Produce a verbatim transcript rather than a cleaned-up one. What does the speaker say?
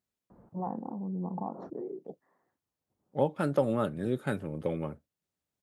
漫啊，或者漫画之类的。我要看动漫，你是看什么动漫？